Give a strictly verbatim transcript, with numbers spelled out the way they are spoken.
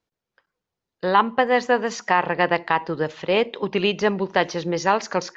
Làmpades de descàrrega de càtode fred utilitzen voltatges més alts que els